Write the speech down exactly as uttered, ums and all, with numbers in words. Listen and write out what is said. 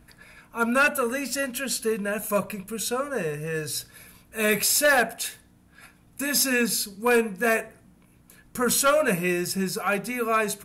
I'm not the least interested in that fucking persona of his. Except, this is when that persona of his, his idealized